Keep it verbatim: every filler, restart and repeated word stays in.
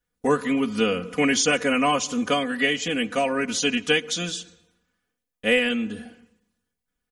working with the twenty-second and Austin congregation in Colorado City, Texas, and